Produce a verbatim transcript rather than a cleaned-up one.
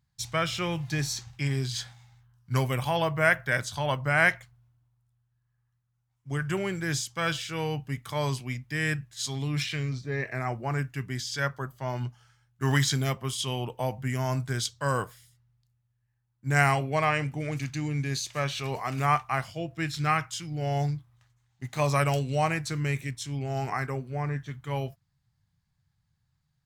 special. This is Novit Hollaback. That's Hollaback. We're doing this special because we did Solutions Day, and I wanted to be separate from the recent episode of Beyond This Earth. Now, what I am going to do in this special, I'm not, I hope it's not too long, because I don't want it to make it too long. I don't want it to go